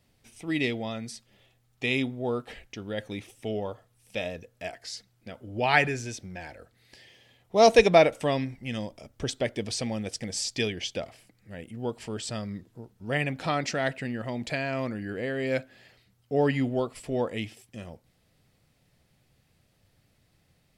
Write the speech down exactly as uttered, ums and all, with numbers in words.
three-day ones, they work directly for FedEx. Now, why does this matter? Well, think about it from, you know, a perspective of someone that's going to steal your stuff, right? You work for some random contractor in your hometown or your area, or you work for a, you know,